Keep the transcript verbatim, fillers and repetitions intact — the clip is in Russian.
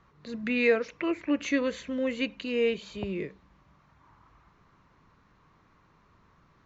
сбер что случилось с музи кейси